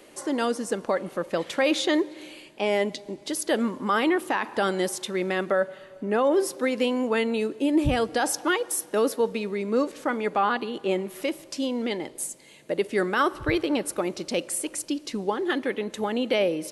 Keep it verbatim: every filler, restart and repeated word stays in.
The nose is important for filtration. And just a minor fact on this to remember, nose breathing, when you inhale dust mites, those will be removed from your body in fifteen minutes. But if you're mouth breathing, it's going to take sixty to one hundred twenty days